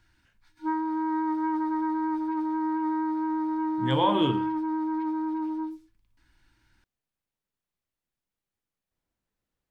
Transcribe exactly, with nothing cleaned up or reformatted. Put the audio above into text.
Jawohl.